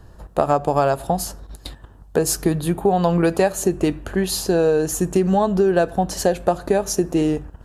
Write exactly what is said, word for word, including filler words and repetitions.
par rapport à la France. Parce que du coup, en Angleterre, c'était plus, euh, c'était moins de l'apprentissage par cœur, c'était